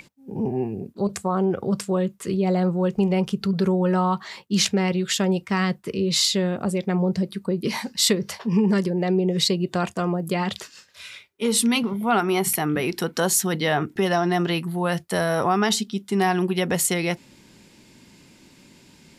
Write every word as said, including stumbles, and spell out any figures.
ott van, ott volt, jelen volt, mindenki tud róla, ismerjük Sanyikát, és azért nem mondhatjuk, hogy sőt, nagyon nem minőségi tartalmat gyárt. És még valami eszembe jutott az, hogy például nemrég volt Almási Kitti nálunk, ugye beszélget